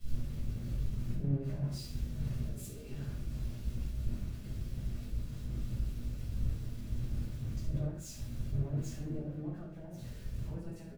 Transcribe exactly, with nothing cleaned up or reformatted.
Let's see. Darks, the lights kind of get a little more contrast. Always like to